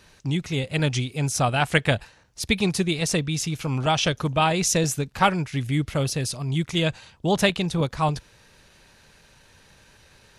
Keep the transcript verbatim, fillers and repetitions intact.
nuclear energy in South Africa. Speaking to the S A B C from Russia, Kubai says the current review process on nuclear will take into account